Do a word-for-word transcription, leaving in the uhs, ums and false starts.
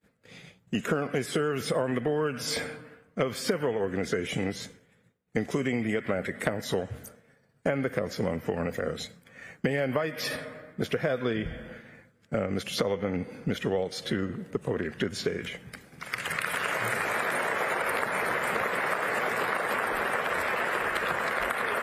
He currently serves on the boards of several organizations, including the Atlantic Council and the Council on Foreign Affairs. May I invite Mister Hadley, uh, Mister Sullivan, Mister Waltz to the podium, to the stage.